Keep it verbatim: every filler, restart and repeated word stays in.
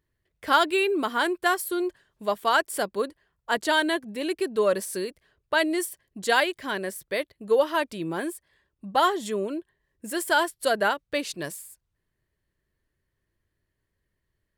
کھاگیٚن مہانتا سُنٛد وفات سپُد اچانک دِلہِ کہِ دورٕ سۭتۍ پنٛنس جایہ خانس پٮ۪ٹھ گوہاٹی منٛز باہ جوٗن زٕ ساس ژۄداہ پیٚشنَس۔